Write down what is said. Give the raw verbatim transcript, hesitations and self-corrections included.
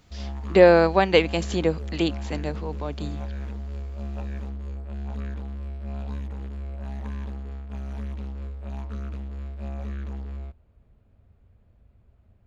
The one that we can see the legs and the whole body.